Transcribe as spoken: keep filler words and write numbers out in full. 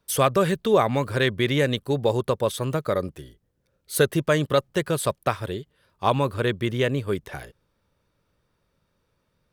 ସ୍ୱାଦ ହେତୁ ଆମ ଘରେ ବିରିୟାନିକୁ ବହୁତ ପସନ୍ଦ କରନ୍ତି । ସେଥିପାଇଁ ପ୍ରତ୍ୟେକ ସପ୍ତାହରେ ଆମ ଘରେ ବିରିୟାନି ହୋଇଥାଏ ।